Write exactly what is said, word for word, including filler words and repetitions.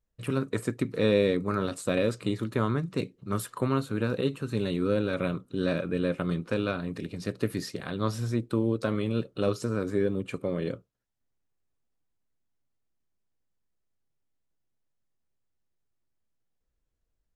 hecho la- este tipo, eh, bueno, las tareas que hice últimamente, no sé cómo las hubiera hecho sin la ayuda de la, herram- la- de la herramienta de la inteligencia artificial. No sé si tú también la usas así de mucho como yo.